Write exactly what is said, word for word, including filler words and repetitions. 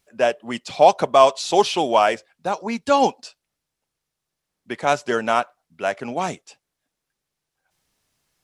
that we talk about social wise that we don't, because they're not black and white.